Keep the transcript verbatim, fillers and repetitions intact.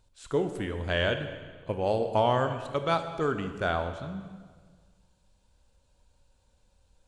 Schofield had, of all arms, about thirty thousand.